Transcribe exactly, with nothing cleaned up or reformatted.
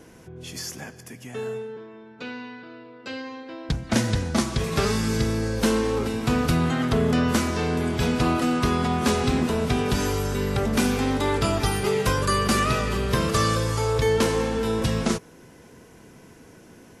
She slept again.